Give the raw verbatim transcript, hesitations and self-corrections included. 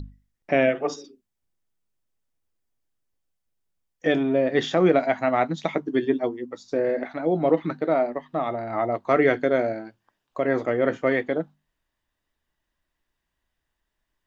آه بص، ال- الشوي لا، احنا ما قعدناش لحد بالليل قوي، بس آه، احنا اول ما رحنا كده رحنا على على قرية كده، قرية صغيرة شوية كده.